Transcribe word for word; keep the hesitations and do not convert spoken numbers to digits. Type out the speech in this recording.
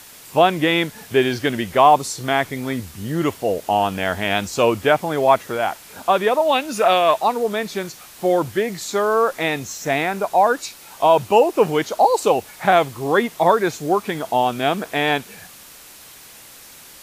Fun game that is going to be gobsmackingly beautiful on their hands, so definitely watch for that. Uh, the other ones, uh, honorable mentions for Big Sur and Sand Art, uh, both of which also have great artists working on them, and